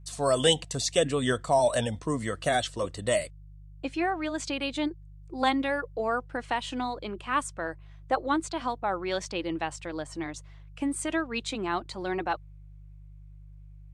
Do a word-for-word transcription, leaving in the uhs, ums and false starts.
for a link to schedule your call and improve your cash flow today. If you're a real estate agent, lender, or professional in Casper that wants to help our real estate investor listeners, consider reaching out to learn about